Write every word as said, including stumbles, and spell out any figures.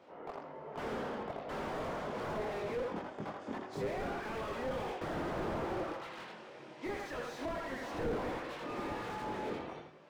You're so smart, you're stupid.